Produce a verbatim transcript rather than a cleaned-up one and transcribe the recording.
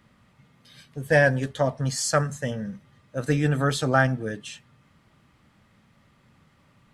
Then you taught me something of the universal language.